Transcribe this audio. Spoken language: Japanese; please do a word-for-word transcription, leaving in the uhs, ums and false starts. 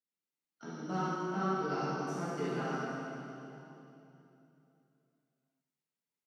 あの、バンバンプが詰まってるから。